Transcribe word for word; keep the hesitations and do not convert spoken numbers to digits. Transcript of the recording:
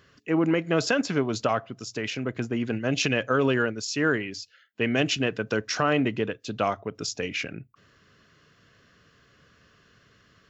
It would make no sense if it was docked with the station, because they even mention it earlier in the series. They mention it that they're trying to get it to dock with the station.